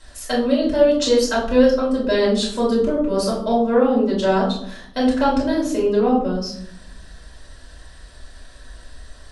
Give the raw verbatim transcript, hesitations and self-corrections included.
and military chiefs appeared on the bench for the purpose of overawing the judge and countenancing the robbers.